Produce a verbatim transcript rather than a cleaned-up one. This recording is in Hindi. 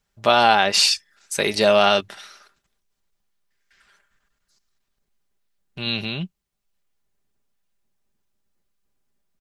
बाश, सही जवाब। हम्म हम्म।